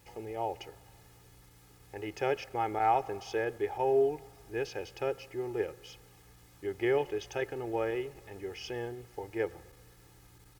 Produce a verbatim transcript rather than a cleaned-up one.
from the altar. And he touched my mouth and said, Behold, this has touched your lips. Your guilt is taken away and your sin forgiven.